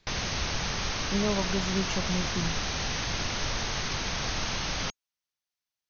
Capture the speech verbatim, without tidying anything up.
лева грузовичок мультфильм